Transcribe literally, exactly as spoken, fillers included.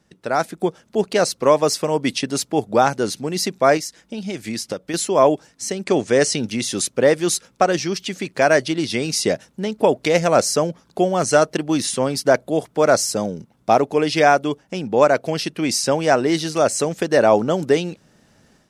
tráfico porque as provas foram obtidas por guardas municipais em revista pessoal, sem que houvesse indícios prévios para justificar a diligência, nem qualquer relação com as atribuições da corporação. Para o colegiado, embora a Constituição e a legislação federal não deem